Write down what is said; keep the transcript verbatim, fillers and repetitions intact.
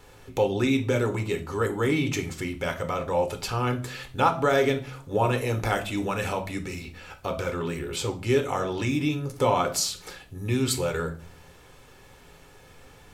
People lead better. We get great raging feedback about it all the time. Not bragging, want to impact you, want to help you be a better leader. So get our Leading Thoughts newsletter